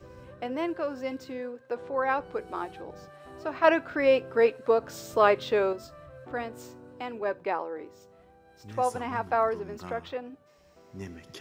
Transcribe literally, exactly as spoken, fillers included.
and then goes into the four output modules. So how to create great books, slideshows, prints, and web galleries. It's twelve and a half hours of instruction.